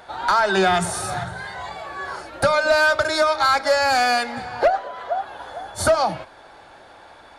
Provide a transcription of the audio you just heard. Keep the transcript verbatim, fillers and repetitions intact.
alias Dolebrio again. So